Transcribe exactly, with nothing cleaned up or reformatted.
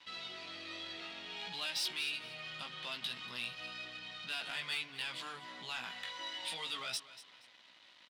Bless me abundantly, that I may never lack for the rest